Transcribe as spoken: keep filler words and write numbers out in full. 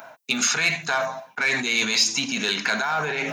In fretta prende i vestiti del cadavere